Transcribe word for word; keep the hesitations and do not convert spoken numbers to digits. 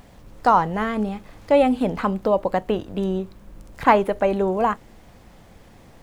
ก่อนหน้านี้ก็ยังเห็นทำตัวปกติดีใครจะไปรู้ล่ะ